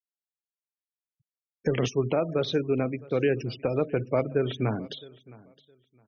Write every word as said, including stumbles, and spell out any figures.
El resultat va ser d'una victòria ajustada per part dels nans.